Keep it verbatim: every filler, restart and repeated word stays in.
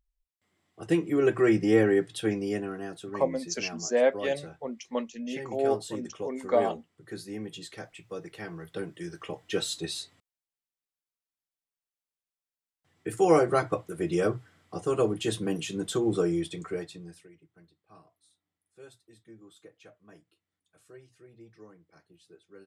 I think you will agree the area between the inner and outer rings is now much brighter. Und Montenegro Shame you can't see the clock for real, because the images captured by the camera don't do the clock justice. Before I wrap up the video, I thought I would just mention the tools I used in creating the three D printed parts. First is Google SketchUp Make, a free three D drawing package that's relatively